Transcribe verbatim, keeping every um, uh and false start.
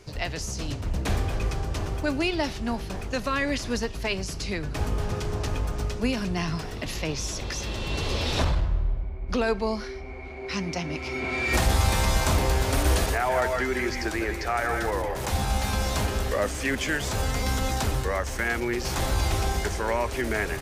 ever seen. When we left Norfolk, the virus was at phase two. We are now at phase six. Global pandemic. Now our duty is to the entire world. For our futures, for our families, and for all humanity.